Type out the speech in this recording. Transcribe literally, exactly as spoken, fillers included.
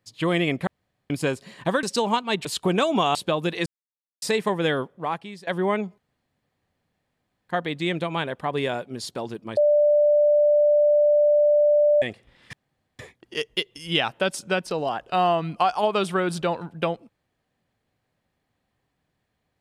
joining and says, I've heard it still haunt my Squinoma, spelled it. Is safe over there, Rockies, everyone? Carpe diem, don't mind. I probably uh, misspelled it myself. Thank it, it, Yeah, that's that's a lot. Um, all those roads don't don't